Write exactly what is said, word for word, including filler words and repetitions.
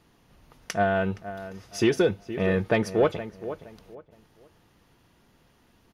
And see you soon. And thanks for watching.